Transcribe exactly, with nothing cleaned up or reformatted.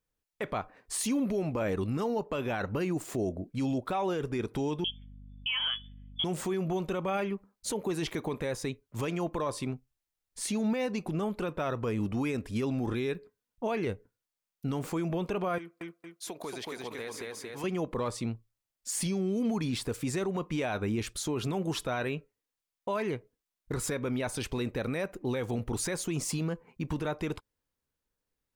Epá, se um bombeiro não apagar bem o fogo e o local arder todo, não foi um bom trabalho, são coisas que acontecem, venha ao próximo. Se um médico não tratar bem o doente e ele morrer, olha, não foi um bom trabalho, são coisas, são coisas que, acontecem, que acontecem, venha ao próximo. Se um humorista fizer uma piada e as pessoas não gostarem, olha, recebe ameaças pela internet, leva um processo em cima e poderá ter